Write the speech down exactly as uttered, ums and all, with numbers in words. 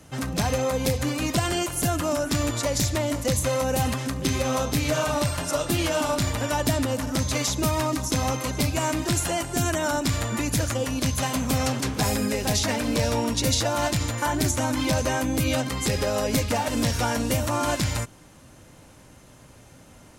برای دیدن تو گل رو چشم انتظارم، بیا بیا تو بیا قدمت رو چشمام تا که بگم دوست دارم، بی تو خیلی تنها. رنگ قشنگ اون چشات هنوزم یادم میاد، صدای گرم خنده هات